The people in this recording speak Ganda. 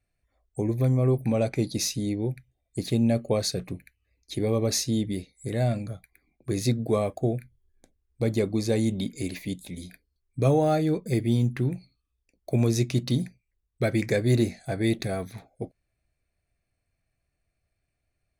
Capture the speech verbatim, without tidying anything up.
oluvannyuma lw'okumalako ekisiibo eky'ennaku asatu kye baba basiibye era nga bwe ziggwaako bajaguza Yidi el-Fitri. Bawaayo ebintu ku muzikiti babigabire abeetaavu.